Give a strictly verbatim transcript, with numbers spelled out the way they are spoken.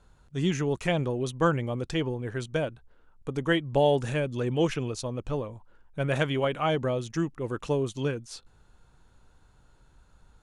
The usual candle was burning on the table near his bed, but the great bald head lay motionless on the pillow, and the heavy white eyebrows drooped over closed lids.